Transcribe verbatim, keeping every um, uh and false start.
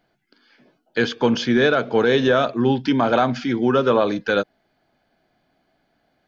Es considera Corella l'última gran figura de la literatura.